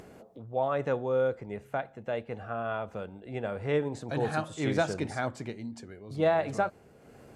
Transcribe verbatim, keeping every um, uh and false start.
why they work and the effect that they can have, and you know, hearing some court substitutions. He was asking how to get into it, wasn't he? Yeah, exactly.